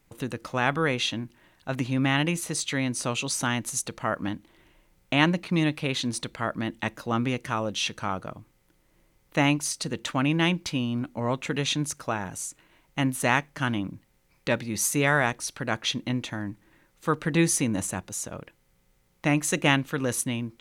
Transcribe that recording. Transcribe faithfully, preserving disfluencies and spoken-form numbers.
through the collaboration of the Humanities, History, and Social Sciences Department and the Communications Department at Columbia College Chicago. Thanks to the twenty nineteen Oral Traditions class and Zach Cunning, W C R X production intern, for producing this episode. Thanks again for listening